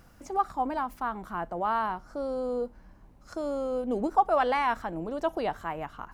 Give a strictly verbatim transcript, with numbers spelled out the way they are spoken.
ไม่ใช่ว่าเขาไม่รับฟังค่ะแต่ว่าคือคือหนูเพิ่งเข้าไปวันแรกค่ะหนูไม่รู้จะคุยกับใครอะค่ะ